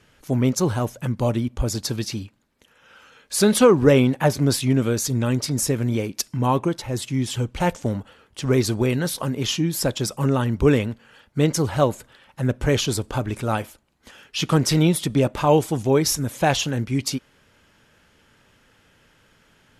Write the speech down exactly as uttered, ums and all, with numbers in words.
for mental health and body positivity. Since her reign as Miss Universe in nineteen seventy-eight, Margaret has used her platform to raise awareness on issues such as online bullying, mental health, and the pressures of public life. She continues to be a powerful voice in the fashion and beauty